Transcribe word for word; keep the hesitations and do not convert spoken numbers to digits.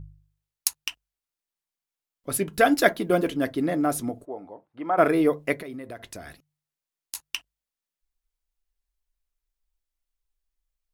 Osiptal cha kidonjo to nyaka ine nas mokwongo, gi mar ariyo eka ine daktari.